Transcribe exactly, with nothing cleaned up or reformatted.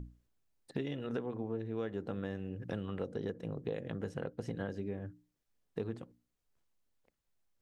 Sí, no te preocupes, igual yo también en un rato ya tengo que empezar a cocinar, así que te escucho.